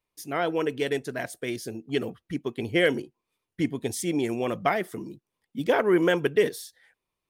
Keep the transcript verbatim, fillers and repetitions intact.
Now I want to get into that space and, you know, people can hear me. People can see me and want to buy from me. You got to remember this.